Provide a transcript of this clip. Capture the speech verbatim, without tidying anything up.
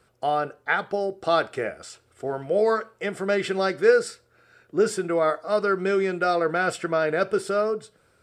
on Apple Podcasts. For more information like this, listen to our other Million Dollar Mastermind episodes